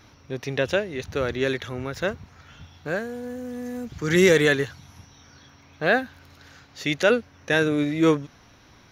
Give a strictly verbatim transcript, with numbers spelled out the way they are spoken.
यो तीनटा छ यस्तो हरियाली ठाउँमा छ ए पुरै हरियाली ए शीतल त्यहाँ यो